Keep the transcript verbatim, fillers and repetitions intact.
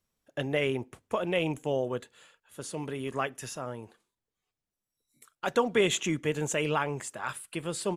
a name, put a name forward for somebody you'd like to sign. I don't be stupid and say Langstaff. Give us some.